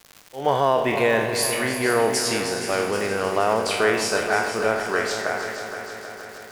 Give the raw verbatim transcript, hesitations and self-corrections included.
Omaha began his three-year-old season by winning an allowance race at Aqueduct Racetrack.